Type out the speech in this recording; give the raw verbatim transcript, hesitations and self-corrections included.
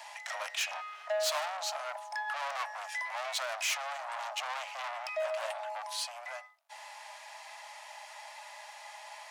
collection. Songs I've grown up with, ones I am sure you will enjoy hearing again. Hope to see you then.